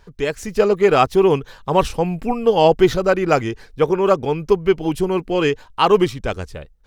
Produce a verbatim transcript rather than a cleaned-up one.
Taxi চালকের আচরণ আমার সম্পূর্ণ অপেশাদারী লাগে যখন ওরা গন্তব্যে পৌঁছনোর পরে আরও বেশি টাকা চায়।